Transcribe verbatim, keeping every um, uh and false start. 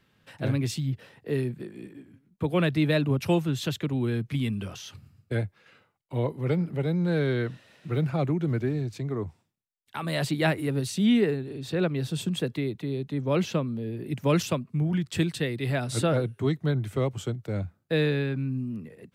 Ja. Altså man kan sige, øh, på grund af det valg, du har truffet, så skal du øh, blive indendørs. Ja, og hvordan, hvordan, øh, hvordan har du det med det, tænker du? Jamen altså, jeg, jeg vil sige, selvom jeg så synes, at det, det, det er voldsomt, et voldsomt muligt tiltag, det her, så... Er, er du ikke mellem de fyrre procent der? Øhm,